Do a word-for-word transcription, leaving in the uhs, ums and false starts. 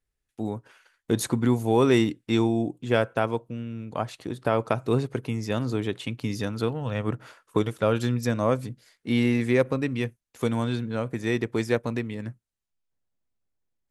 Tipo, eu descobri o vôlei, eu já tava com, acho que eu tava com quatorze para quinze anos, ou eu já tinha quinze anos, eu não lembro. Foi no final de dois mil e dezenove e veio a pandemia. Foi no ano de dois mil e dezenove, quer dizer, e depois veio a pandemia, né?